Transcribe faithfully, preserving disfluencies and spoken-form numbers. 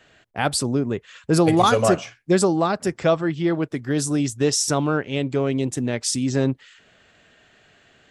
Absolutely. There's a Thank lot so to there's a lot to cover here with the Grizzlies this summer and going into next season.